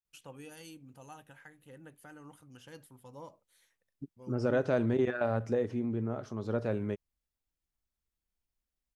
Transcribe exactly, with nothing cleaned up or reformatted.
مش طبيعي، مطلع لك الحاجه كانك فعلا واخد مشاهد في الفضاء نظريات موجوده. علميه، هتلاقي فيهم بيناقشوا نظريات علميه.